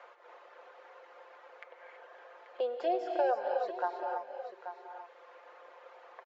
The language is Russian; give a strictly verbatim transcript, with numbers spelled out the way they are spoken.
Индейская музыка.